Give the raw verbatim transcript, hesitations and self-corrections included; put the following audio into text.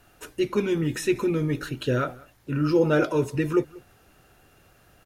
Economics Econometrica et le Journal of Development.